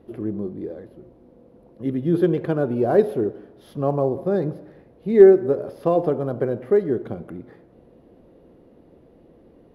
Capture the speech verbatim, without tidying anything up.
to remove the icer. If you use any kind of de-icer, snow melt things, here the salts are going to penetrate your concrete.